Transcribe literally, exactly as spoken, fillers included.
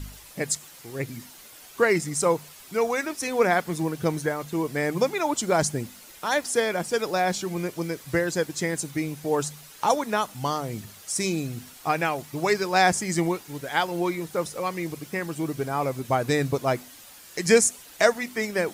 That's crazy. Crazy. So, you know, we'll end up seeing what happens when it comes down to it, man. Let me know what you guys think. I've said, I said it last year when the, when the Bears had the chance of being forced. I would not mind seeing, uh, now, the way that last season with, with the Allen Williams stuff, I mean, but the cameras would have been out of it by then, but like, it just, everything that